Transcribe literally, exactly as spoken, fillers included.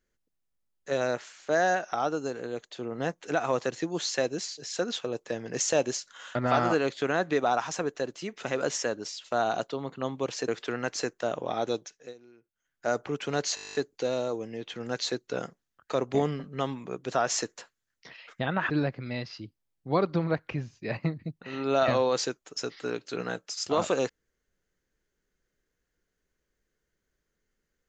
آه، فعدد الإلكترونات، لا هو ترتيبه السادس، السادس ولا الثامن؟ السادس. فعدد انا الإلكترونات بيبقى على حسب الترتيب، فهيبقى السادس. فأتوميك نمبر ستة، إلكترونات ستة، وعدد البروتونات ستة، والنيوترونات ستة. كربون نمبر بتاع الستة. يعني انا هقول لك ماشي، برضه مركز يعني. لا كام؟ هو ست ست إلكترونات، أصل هو آه. في